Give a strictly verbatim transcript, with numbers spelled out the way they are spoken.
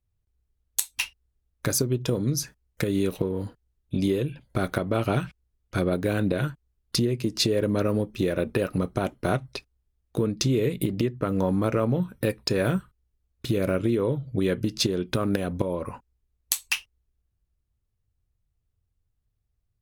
Kasubi Toms, kayiko liel pa kabaka pa Baganda tye ki cere maromo pyera adek mapat pat, kun tye idit pa ngom maromo ekta pyera aryo wi abicel tonne aboro.